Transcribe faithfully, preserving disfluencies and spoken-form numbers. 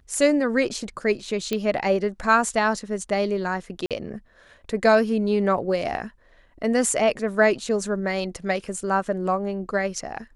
Soon the wretched creature she had aided passed out of his daily life again, to go he knew not where, and this act of Rachel's remained to make his love and longing greater.